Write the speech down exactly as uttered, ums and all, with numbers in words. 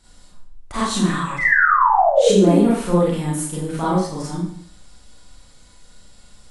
Touch my heart. She laid her foot against Gillyflower's bosom.